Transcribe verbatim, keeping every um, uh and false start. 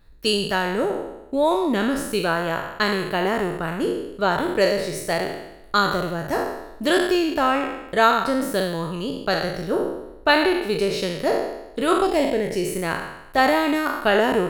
తీర్థాల్లో ఓం నమః శివాయ అనే కళారూపాన్ని వారు ప్రదర్శిస్తారు. ఆ తరువాత ధృత్తీంతాళ్ రాగ్జన్ సన్మోహిని పద్ధతిలో పండిట్ విజయ్ శంకర్ రూపకల్పన చేసిన తరానా కళారూపం